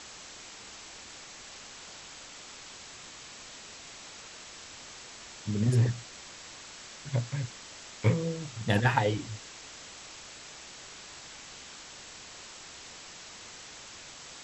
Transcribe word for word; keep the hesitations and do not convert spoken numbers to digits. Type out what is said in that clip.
بالنسبة يعني ده حقيقي.